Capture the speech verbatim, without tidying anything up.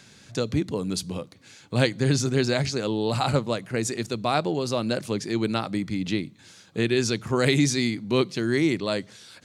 to people in this book. Like there's there's actually a lot of like crazy. If the Bible was on Netflix, it would not be P G. It is a crazy book to read. Like